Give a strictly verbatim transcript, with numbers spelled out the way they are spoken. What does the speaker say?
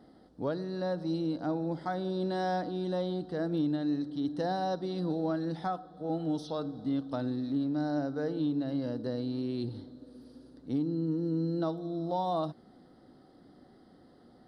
والذي أوحينا إليك من الكتاب هو الحق مصدقا لما بين يديه إن الله